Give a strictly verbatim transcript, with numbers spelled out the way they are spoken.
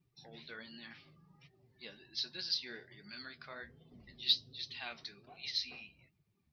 holder in there. Yeah, so this is your your memory card. You just just have to. You see